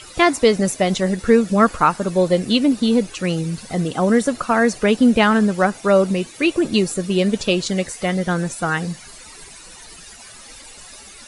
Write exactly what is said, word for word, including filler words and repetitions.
Tad's business venture had proved more profitable than even he had dreamed, and the owners of cars breaking down in the rough road made frequent use of the invitation extended on the sign.